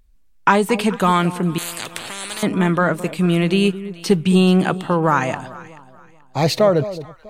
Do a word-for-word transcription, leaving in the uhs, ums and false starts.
Isaac had gone from being a prominent member of the community to being a pariah. I started